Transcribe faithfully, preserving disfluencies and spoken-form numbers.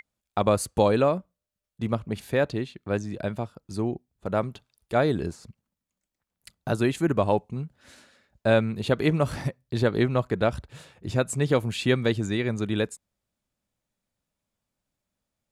Aber Spoiler, die macht mich fertig, weil sie einfach so verdammt geil ist. Also ich würde behaupten, ähm, ich habe eben noch, ich habe eben noch gedacht, ich hatte es nicht auf dem Schirm, welche Serien so die letzten